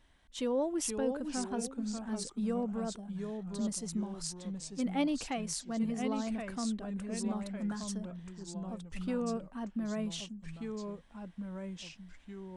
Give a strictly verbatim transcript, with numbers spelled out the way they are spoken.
She always she spoke always of her husband as, as your brother, your brother to Missus Moss, to Missus in any case when his line of conduct was not a matter of pure admiration.